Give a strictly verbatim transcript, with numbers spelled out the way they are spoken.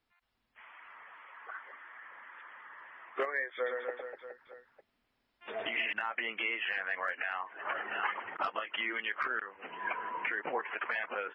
Go ahead, sir. You should not be engaged in anything right now. I'd like you and your crew to report to the command post.